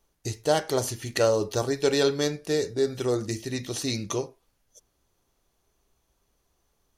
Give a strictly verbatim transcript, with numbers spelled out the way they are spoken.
Está clasificado territorialmente dentro del Distrito cinco.